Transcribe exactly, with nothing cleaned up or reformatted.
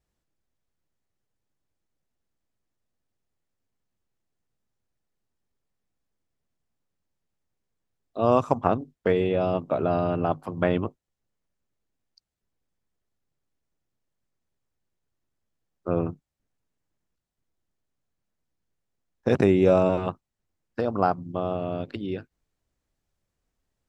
Ờ, không hẳn về ờ, gọi là làm phần mềm á. Ừ. Thế thì ờ, thế ông làm ờ, cái gì á?